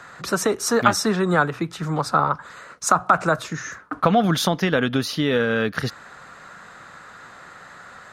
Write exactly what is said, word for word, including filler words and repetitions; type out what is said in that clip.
Ça, c'est, c'est ouais. assez génial, effectivement, ça, ça patte là-dessus. Comment vous le sentez, là, le dossier euh, Christophe ?